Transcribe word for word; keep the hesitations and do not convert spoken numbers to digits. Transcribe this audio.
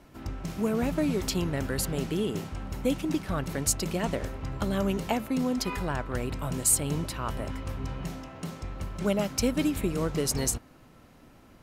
Wherever your team members may be, they can be conferenced together, allowing everyone to collaborate on the same topic. When activity for your business